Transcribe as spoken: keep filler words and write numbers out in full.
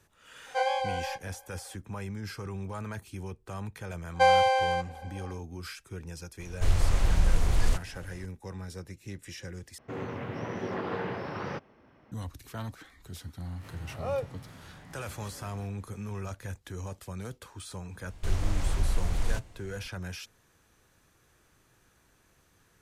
Mi is ezt tesszük mai műsorunkban. Meghívottam Kelemen Márton, biológus, környezetvédelmi szakember, Vásárhelyi önkormányzati képviselőt. Jó napot kívánok, köszöntöm a kedves hallgatókat. Telefonszámunk nulla kettő hatvanöt huszonkettő húsz huszonkettő, es em es